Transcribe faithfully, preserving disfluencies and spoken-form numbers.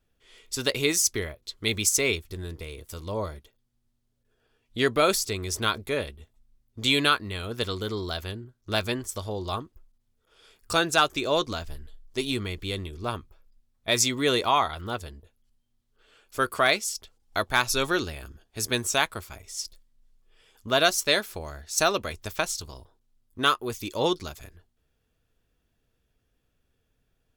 so that his spirit may be saved in the day of the Lord. Your boasting is not good. Do you not know that a little leaven leavens the whole lump? Cleanse out the old leaven, that you may be a new lump, as you really are unleavened. For Christ, our Passover lamb, has been sacrificed. Let us therefore celebrate the festival, not with the old leaven,